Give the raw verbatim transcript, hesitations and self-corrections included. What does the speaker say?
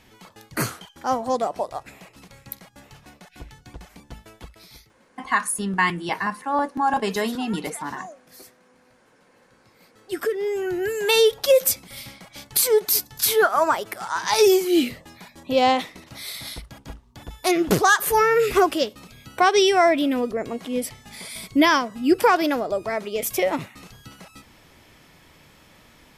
Oh, hold up, hold up. تقسیم بندی افراد ما را به جایی نمیرساند. You couldn't make it to, to, to oh my god. Yeah. And platform, okay. Probably you already know what Grunt Monkey is. Now, you probably know what low gravity is too.